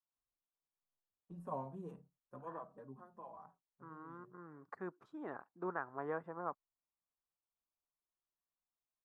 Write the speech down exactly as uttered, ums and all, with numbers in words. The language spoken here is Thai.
ปีสองพี่แต่ว่าแบบอยากดูภาคต่ออ่ะมัอืนไม่มีมคือพี่น่ะดูหนังมาเยอะใช่ไหมแบบ